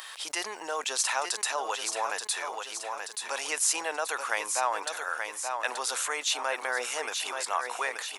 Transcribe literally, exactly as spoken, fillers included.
He didn't know just how to tell what he wanted to, but he had seen another crane bowing to her, and was afraid she might marry him if he was not quick.